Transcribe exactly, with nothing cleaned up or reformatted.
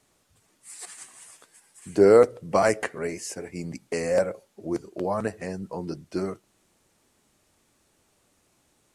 Dirt bike racer in the air with one hand on the dirt.